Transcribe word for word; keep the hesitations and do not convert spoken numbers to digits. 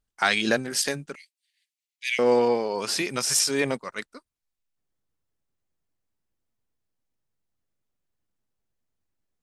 águila en el centro. Pero sí, no sé si estoy en lo correcto.